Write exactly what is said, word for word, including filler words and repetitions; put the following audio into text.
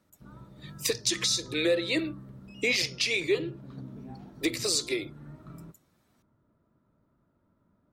Tettekkes-d Meryem ijeǧǧigen deg teẓgi.